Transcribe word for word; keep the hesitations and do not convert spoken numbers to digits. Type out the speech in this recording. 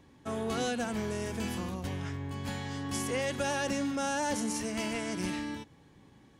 Know what I'm living for. Stayed right in my eyes and said it.